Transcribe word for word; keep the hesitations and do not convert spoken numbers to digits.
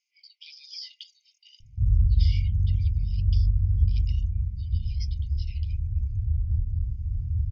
Cette ville se trouve au sud de Limerick et au nord-est de Bray.